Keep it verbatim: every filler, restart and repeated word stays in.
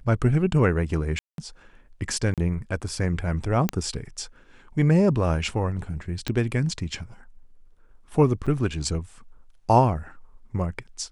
By prohibitory regulations, extending at the same time throughout the states, we may oblige foreign countries to bid against each other for the privileges of our markets.